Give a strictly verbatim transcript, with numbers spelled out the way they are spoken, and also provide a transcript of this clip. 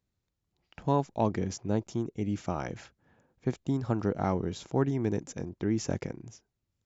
twelve August nineteen eighty-five, fifteen hundred hours forty minutes and three seconds.